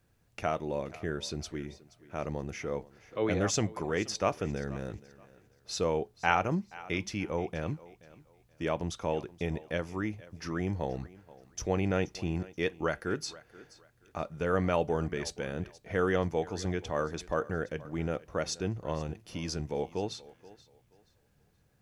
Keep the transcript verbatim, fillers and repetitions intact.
catalog here since we had him on the show. Oh, yeah. And there's some great stuff in there, man. So Atom, A T O M, the album's called In Every Dream Home, twenty nineteen, It Records. Uh, they're a Melbourne-based band. Harry on vocals and guitar, his partner Edwina Preston on keys and vocals.